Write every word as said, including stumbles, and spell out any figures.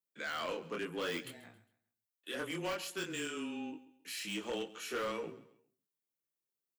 it out, but if, like... Yeah. Have you watched the new She-Hulk show?